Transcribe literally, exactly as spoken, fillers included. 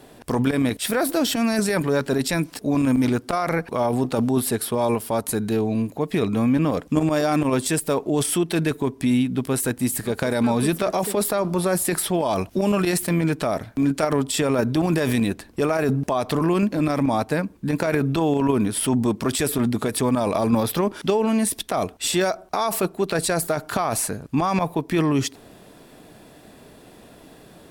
probleme. Și vreau să dau și un exemplu. Iată, recent un militar a avut abuz sexual față de un copil, de un minor. Numai anul acesta o sută de copii, după statistică care am auzit-o, au fost abuzați sexual. Unul este militar. Militarul acela, de unde a venit? El are patru luni în armată, din care două luni sub procesul educațional al nostru, două luni în spital. Și a făcut aceasta acasă. Mama copilului